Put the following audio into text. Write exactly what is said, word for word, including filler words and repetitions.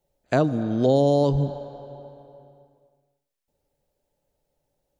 الله